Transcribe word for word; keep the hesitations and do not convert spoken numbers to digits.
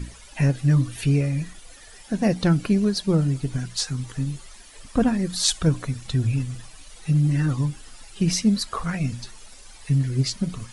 Have no fear. That donkey was worried about something, but I have spoken to him, and now he seems quiet and reasonable.